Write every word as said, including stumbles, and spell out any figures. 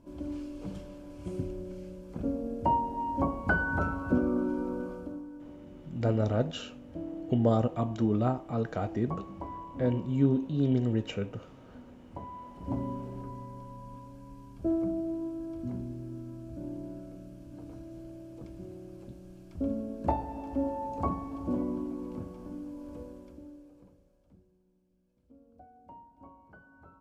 Danaraj, Umar Abdullah Al-Khatib, and Yu Yi-Ming Richard.